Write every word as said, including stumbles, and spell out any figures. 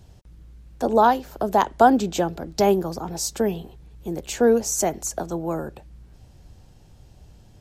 The life of that bungee jumper dangles on a string in the truest sense of the word.